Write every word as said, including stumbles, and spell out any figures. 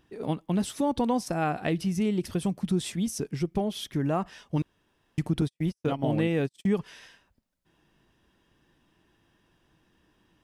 On, on a souvent tendance à, à utiliser l'expression couteau suisse. Je pense que là, on est du couteau suisse. Clairement, on oui. est sur